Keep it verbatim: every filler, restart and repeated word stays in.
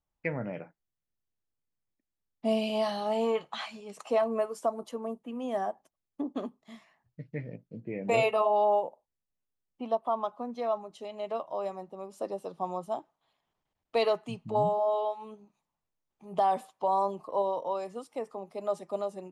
¿Qué manera? Eh, a ver, ay, es que a mí me gusta mucho mi intimidad, Entiendo. pero si la fama conlleva mucho dinero, obviamente me gustaría ser famosa, pero Ujú. tipo mm, Daft Punk o, o esos que es como que no se conocen